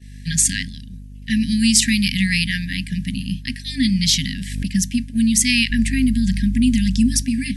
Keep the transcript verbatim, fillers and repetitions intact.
in a silo. I'm always trying to iterate on my company. I call it an initiative because people, when you say, I'm trying to build a company, they're like, you must be rich.